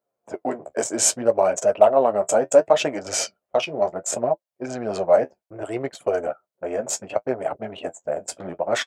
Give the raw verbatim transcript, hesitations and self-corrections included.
Und es ist wieder mal seit langer, langer Zeit, seit Fasching ist es, Fasching war das letzte Mal, ist es wieder soweit, eine Remix-Folge. Der Jens, ich habe mir, hab nämlich jetzt, der Jens ein bisschen überrascht,